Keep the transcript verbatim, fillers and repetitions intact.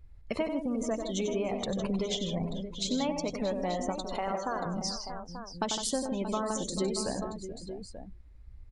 If everything is left to Juliet unconditionally, she may take her affairs out of Hale's hands. I should certainly advise her to do so.